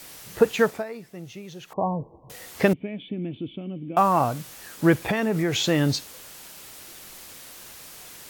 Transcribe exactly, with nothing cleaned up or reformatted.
Put your faith in Jesus Christ. Confess Him as the Son of God. Repent of your sins.